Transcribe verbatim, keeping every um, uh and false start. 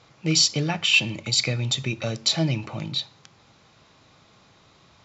This election is going to be a turning point.